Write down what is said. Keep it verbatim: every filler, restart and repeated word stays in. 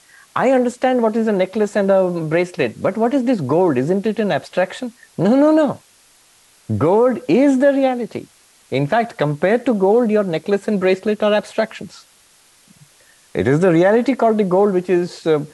I understand what is a necklace and a bracelet, but what is this gold? Isn't it an abstraction? No, no, no. Gold is the reality. In fact, compared to gold, your necklace and bracelet are abstractions. It is the reality called the gold which is uh,